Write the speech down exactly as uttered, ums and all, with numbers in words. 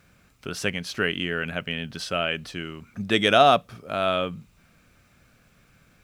for the second straight year and having to decide to dig it up, uh,